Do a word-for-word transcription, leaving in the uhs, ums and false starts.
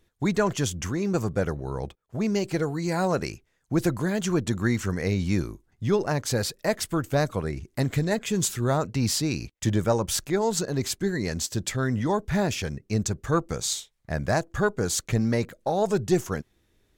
We don't just dream of a better world, we make it a reality. With a graduate degree from A U, you'll access expert faculty and connections throughout D C to develop skills and experience to turn your passion into purpose. And that purpose can make all the difference.